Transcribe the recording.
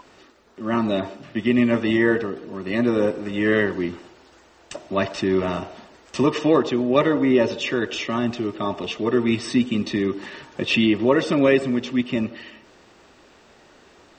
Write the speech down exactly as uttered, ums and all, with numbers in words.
Around the beginning of the year or the end of the, the year, we like to uh, to look forward to what are we as a church trying to accomplish? What are we seeking to achieve? What are some ways in which we can